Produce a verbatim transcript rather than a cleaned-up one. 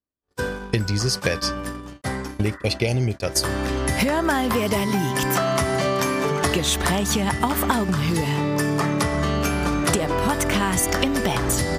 in dieses Bett. Legt euch gerne mit dazu. Hör mal, wer da liegt. Gespräche auf Augenhöhe. Der Podcast im Bett.